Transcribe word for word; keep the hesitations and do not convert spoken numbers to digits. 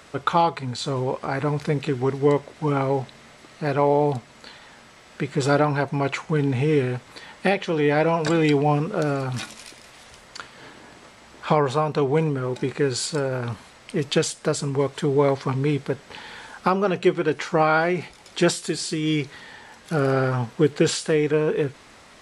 the caulking, so I don't think it would work well at all because I don't have much wind here. Actually, I don't really want a horizontal windmill because uh, it just doesn't work too well for me, but I'm gonna give it a try just to see uh, with this stator if